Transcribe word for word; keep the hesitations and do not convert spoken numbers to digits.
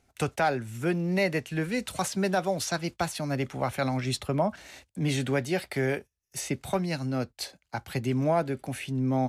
Total venait d'être levé. Trois semaines avant, on ne savait pas si on allait pouvoir faire l'enregistrement. Mais je dois dire que ces premières notes, après des mois de confinement,